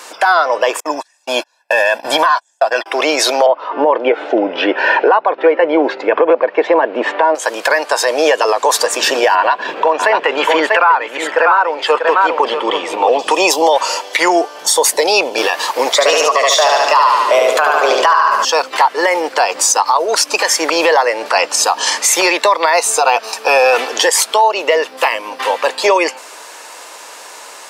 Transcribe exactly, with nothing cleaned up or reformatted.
lontano dai flussi eh, di massa del turismo mordi e fuggi. La particolarità di Ustica, proprio perché siamo a distanza di trentasei miglia dalla costa siciliana, consente di filtrare, di scremare un certo tipo di turismo, un turismo più sostenibile, un turismo che cerca eh, tranquillità, cerca lentezza. A Ustica si vive la lentezza, si ritorna a essere eh, gestori del tempo, perché io ho il